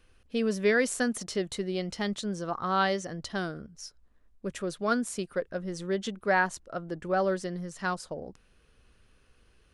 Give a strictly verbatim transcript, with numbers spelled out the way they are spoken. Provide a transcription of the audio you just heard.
He was very sensitive to the intentions of eyes and tones, which was one secret of his rigid grasp of the dwellers in his household.